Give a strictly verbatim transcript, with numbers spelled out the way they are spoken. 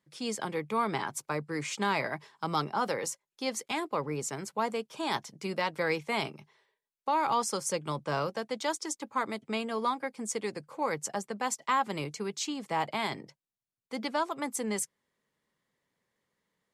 Keys Under Doormats by Bruce Schneier, among others, gives ample reasons why they can't do that very thing. Barr also signaled, though, that the Justice Department may no longer consider the courts as the best avenue to achieve that end. The developments in this